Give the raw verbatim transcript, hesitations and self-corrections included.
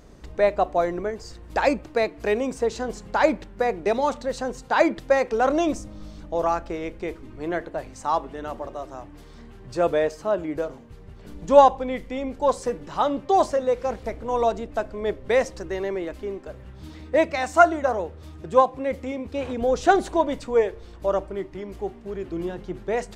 Pack appointments, tight pack training sessions, tight pack demonstrations, tight pack learnings, और आके एक एक मिनट का हिसाब देना पड़ता था। जब ऐसा लीडर हो जो अपनी टीम को सिद्धांतों से लेकर टेक्नोलॉजी तक में बेस्ट देने में यकीन करे, एक ऐसा लीडर हो जो अपने टीम के इमोशंस को भी छुए और अपनी टीम को पूरी दुनिया की बेस्ट